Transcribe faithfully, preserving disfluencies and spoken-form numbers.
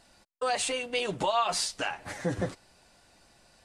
Eu achei meio bosta.